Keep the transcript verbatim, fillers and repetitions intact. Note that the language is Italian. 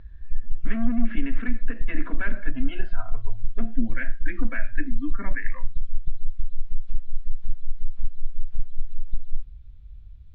Vengono infine fritte e ricoperte di miele sardo, oppure ricoperte di zucchero a velo.